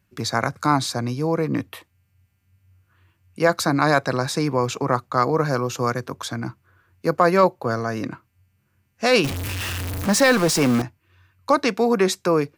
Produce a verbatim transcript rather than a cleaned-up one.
pisarat kanssani juuri nyt. Jaksan ajatella siivousurakkaa urheilusuorituksena, jopa joukkuelajina. Hei, me selvisimme. Koti puhdistui